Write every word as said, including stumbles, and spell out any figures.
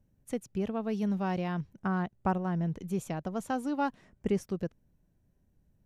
двадцать первого января, а парламент десятого созыва приступит